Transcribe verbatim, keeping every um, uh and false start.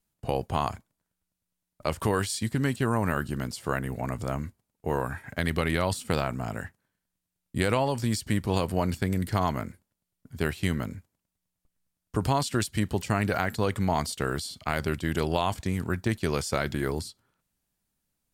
Pol Pot. Of course, you can make your own arguments for any one of them, or anybody else for that matter. Yet all of these people have one thing in common. They're human. Preposterous people trying to act like monsters, either due to lofty, ridiculous ideals,